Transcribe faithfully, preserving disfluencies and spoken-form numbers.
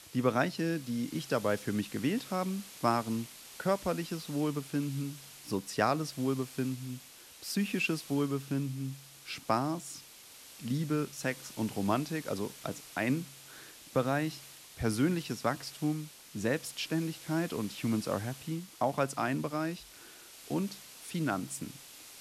Die Bereiche, die ich dabei für mich gewählt habe, waren körperliches Wohlbefinden, soziales Wohlbefinden, psychisches Wohlbefinden, Spaß, Liebe, Sex und Romantik, also als ein Bereich, persönliches Wachstum, Selbstständigkeit und Humans are happy, auch als ein Bereich, und Finanzen.